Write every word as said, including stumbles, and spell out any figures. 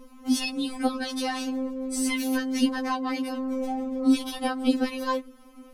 ये new normal क्या है? सिर्फ फतेह बता पाएगा, लेकिन अपने परिवार